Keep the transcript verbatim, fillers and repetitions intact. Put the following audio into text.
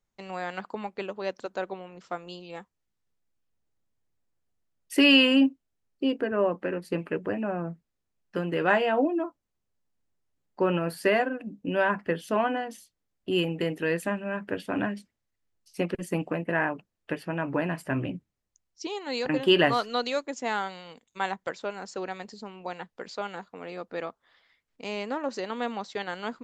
nueva, no es como que los voy a tratar como mi familia. Sí, sí, pero, pero siempre es bueno donde vaya uno, conocer nuevas personas y en- dentro de esas nuevas personas siempre se encuentra personas buenas también, Sí, no digo que, no, tranquilas. no digo que sean malas personas, seguramente son buenas personas, como le digo, pero eh, no lo sé, no me emociona, no es,